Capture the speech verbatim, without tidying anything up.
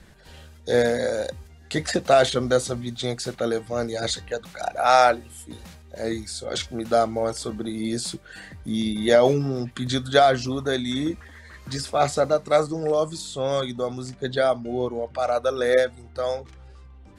É, que, que você tá achando dessa vidinha que você tá levando e acha que é do caralho, enfim. É isso, eu acho que Me Dá a Mão é sobre isso. E é um pedido de ajuda ali, disfarçado atrás de um love song, de uma música de amor, uma parada leve. Então,